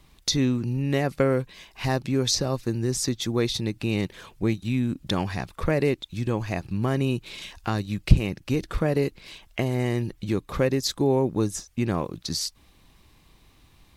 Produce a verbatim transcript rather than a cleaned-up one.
to never have yourself in this situation again where you don't have credit, you don't have money, uh, you can't get credit, and your credit score was, you know, just